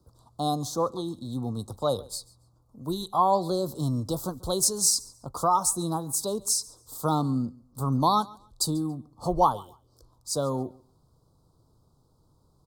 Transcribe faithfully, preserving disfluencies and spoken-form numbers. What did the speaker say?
and shortly you will meet the players. We all live in different places across the United States, from Vermont to Hawaii. So